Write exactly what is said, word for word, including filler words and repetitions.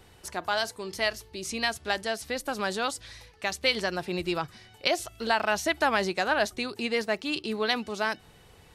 Escapades, concerts, piscines, platges, festes majors, castells, en definitiva. És la recepta màgica de l'estiu i des d'aquí hi volem posar